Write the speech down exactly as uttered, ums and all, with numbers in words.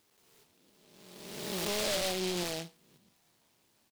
аниме